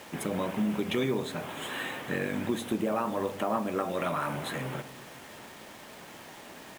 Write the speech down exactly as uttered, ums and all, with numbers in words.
insomma comunque gioiosa, eh, in cui studiavamo, lottavamo e lavoravamo sempre.